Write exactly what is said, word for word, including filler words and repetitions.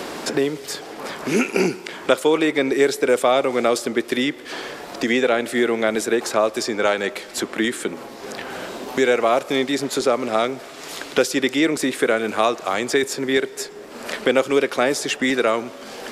nimmt. Nach Vorliegen erster Erfahrungen aus dem Betrieb die Wiedereinführung eines Rexhaltes in Rheineck zu prüfen. Wir erwarten in diesem Zusammenhang, dass die Regierung sich für einen Halt einsetzen wird, wenn auch nur der kleinste Spielraum